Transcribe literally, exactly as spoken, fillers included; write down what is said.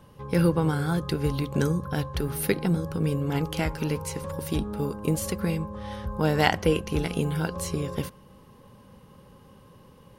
Jeg håber meget, at du vil lytte med, og at du følger med på min Mindcare Collective profil på Instagram, hvor jeg hver dag deler indhold til refleksion.